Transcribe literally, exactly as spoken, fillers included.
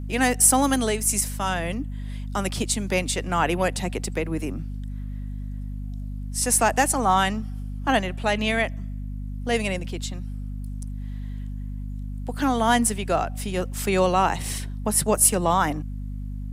You know, Solomon leaves his phone on the kitchen bench at night. He won't take it to bed with him. It's just like, that's a line. I don't need to play near it. Leaving it in the kitchen. What kind of lines have you got for your for your life? What's what's your line?